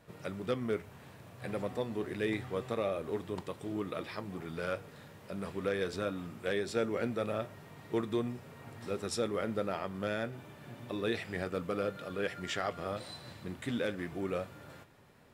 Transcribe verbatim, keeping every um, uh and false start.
المدمر عندما تنظر إليه وترى الأردن تقول الحمد لله أنه لا يزال لا يزال عندنا أردن، لا تزال عندنا عمان. الله يحمي هذا البلد، الله يحمي شعبها من كل قلبي بقولها.